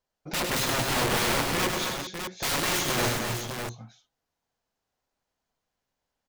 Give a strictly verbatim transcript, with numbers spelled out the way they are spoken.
Tallos sobre las hojas.